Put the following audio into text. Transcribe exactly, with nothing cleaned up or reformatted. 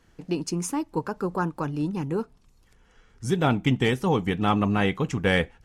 định chính sách của các cơ quan quản lý nhà nước. Diễn đàn Kinh tế xã hội Việt Nam năm nay có chủ đề